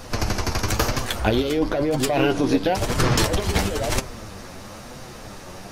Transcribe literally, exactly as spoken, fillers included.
Ahí hay un camión para resucitar.